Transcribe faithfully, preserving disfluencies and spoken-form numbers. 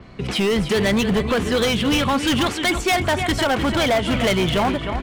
John Anik de quoi se réjouir en ce jour spécial parce que sur la photo elle ajoute la légende